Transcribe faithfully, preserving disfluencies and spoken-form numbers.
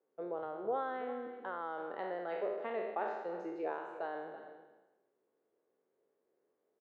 one-on-one, um, and then like what kind of questions did you ask them?